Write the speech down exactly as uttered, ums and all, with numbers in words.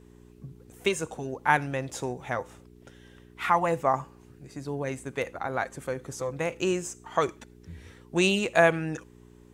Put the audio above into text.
physical and mental health. However, this is always the bit that I like to focus on, there is hope. We, um,